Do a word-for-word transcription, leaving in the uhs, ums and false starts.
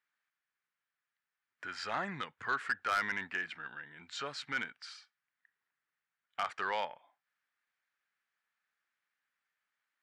Design the perfect diamond engagement ring in just minutes. After all,